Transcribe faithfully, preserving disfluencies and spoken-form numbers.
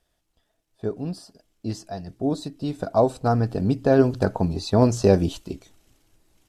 Für uns ist eine positive Aufnahme der Mitteilung der Kommission sehr wichtig.